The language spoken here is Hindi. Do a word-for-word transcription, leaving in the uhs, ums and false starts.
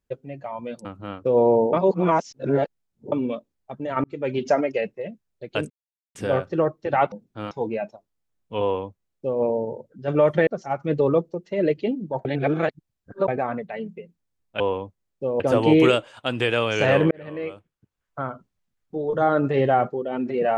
अपने गांव में हूँ। हाँ हाँ। तो हम आज हम अपने आम के बगीचा में गए थे, लेकिन अच्छा। लौटते लौटते रात हाँ। हो गया था। ओ। तो जब लौट रहे तो साथ में दो लोग तो थे, लेकिन बहुत निकल रहा लगा आने टाइम पे। ओ। तो अच्छा, वो क्योंकि पूरा अंधेरा वगैरह शहर हो में गया रहने, होगा। हाँ, पूरा अंधेरा पूरा अंधेरा